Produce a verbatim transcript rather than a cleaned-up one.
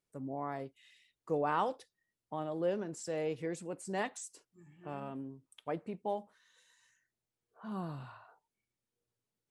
The more I go out on a limb and say, here's what's next. Mm-hmm. Um, white people,